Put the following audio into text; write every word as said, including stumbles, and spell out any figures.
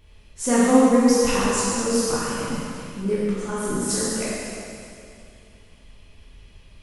Several rooms passed close by him in their pleasant circuit.